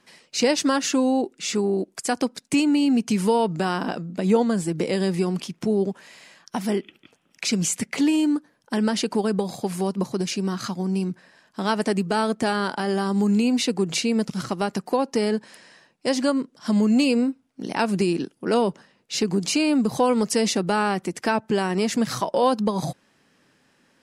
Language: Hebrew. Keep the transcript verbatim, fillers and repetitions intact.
שיש משהו שהוא קצת אופטימי מטבעו ב- ביום הזה, בערב יום כיפור, אבל כשמסתכלים על מה שקורה ברחובות בחודשים האחרונים, הרב, אתה דיברת על ההמונים שגודשים את רחבת הכותל, יש גם המונים, להבדיל או לא, שגודשים בכל מוצאי שבת את קפלן, יש מחאות ברחוב.